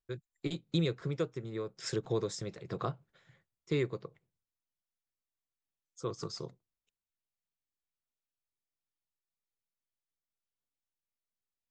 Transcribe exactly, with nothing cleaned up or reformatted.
うい意味を汲み取ってみようとする行動をしてみたりとか、っていうこと。そうそうそう。